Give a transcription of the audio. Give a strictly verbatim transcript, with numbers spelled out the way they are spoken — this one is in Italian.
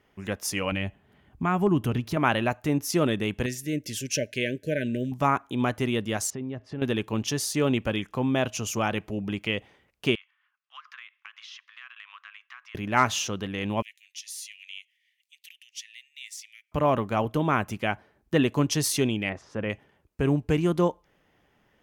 divulgazione, ma ha voluto richiamare l'attenzione dei presidenti su ciò che ancora non va in materia di assegnazione delle concessioni per il commercio su aree pubbliche, che, oltre a disciplinare le modalità di rilascio delle nuove concessioni, introduce l'ennesima proroga automatica delle concessioni in essere per un periodo